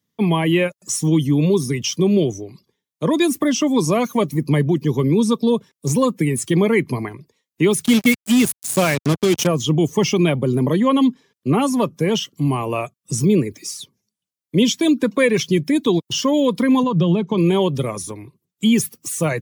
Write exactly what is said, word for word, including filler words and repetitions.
має свою музичну мову. Робінс прийшов у захват від майбутнього мюзиклу з латинськими ритмами. І оскільки Іст-Сайд на той час вже був фешенебельним районом, назва теж мала змінитись. Між тим, теперішній титул шоу отримало далеко не одразу. Іст-Сайд